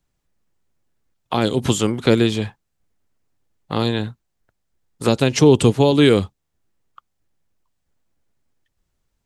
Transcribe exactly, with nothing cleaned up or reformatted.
Ay upuzun bir kaleci. Aynen. Zaten çoğu topu alıyor.